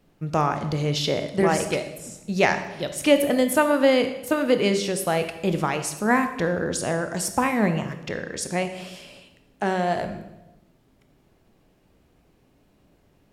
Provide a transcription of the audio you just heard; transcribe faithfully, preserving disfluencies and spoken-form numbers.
thought into his shit. There's like skits. Yeah. Yep. Skits. And then some of it, some of it is just like advice for actors or aspiring actors. Okay. Um,